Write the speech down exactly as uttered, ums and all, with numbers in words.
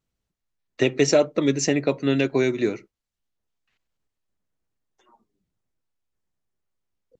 Tepesi attı mıydı seni kapının önüne koyabiliyor.